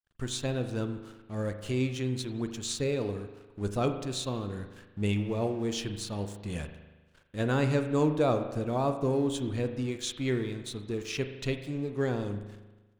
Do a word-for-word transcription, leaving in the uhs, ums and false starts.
percent of them are occasions in which a sailor, without dishonor, may well wish himself dead. And I have no doubt that of those who had the experience of their ship taking the ground,